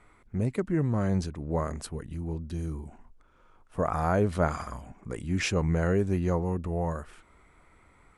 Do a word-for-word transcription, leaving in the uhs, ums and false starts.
Make up your minds at once what you will do, for I vow that you shall marry the Yellow Dwarf."